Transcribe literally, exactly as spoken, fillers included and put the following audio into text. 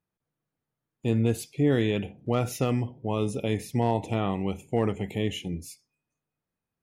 In this period, Wessem was a small town with fortifications.